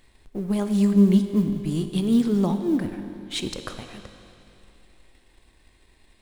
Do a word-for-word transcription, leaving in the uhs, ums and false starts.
Well, you needn't be any longer, she declared.